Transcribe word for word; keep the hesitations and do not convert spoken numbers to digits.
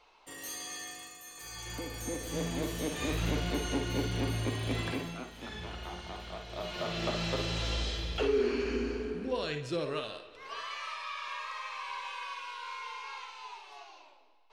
Blinds are up.